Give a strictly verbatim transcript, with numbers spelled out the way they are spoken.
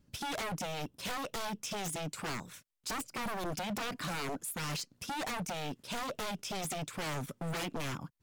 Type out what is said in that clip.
P O D K A T Z twelve. Just go to Indeed dot com slash P O D K A T Z twelve right now